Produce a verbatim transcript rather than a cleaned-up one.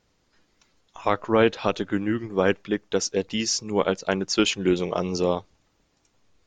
Arkwright hatte genügend Weitblick, dass er dies nur als eine Zwischenlösung ansah.